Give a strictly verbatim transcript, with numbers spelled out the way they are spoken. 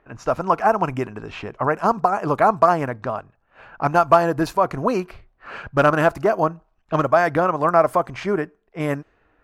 and stuff. And look, I don't want to get into this shit. All right. I'm buying, look, I'm buying a gun. I'm not buying it this fucking week, but I'm going to have to get one. I'm going to buy a gun. I'm going to learn how to fucking shoot it. And